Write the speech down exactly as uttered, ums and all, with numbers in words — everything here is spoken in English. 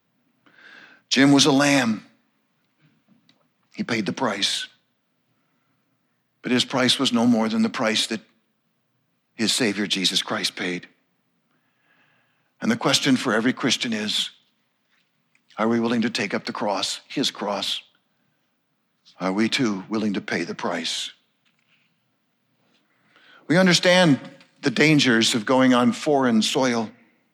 Jim was a lamb. He paid the price. But his price was no more than the price that his Savior, Jesus Christ, paid. And the question for every Christian is, are we willing to take up the cross, his cross? Are we too willing to pay the price? We understand the dangers of going on foreign soil.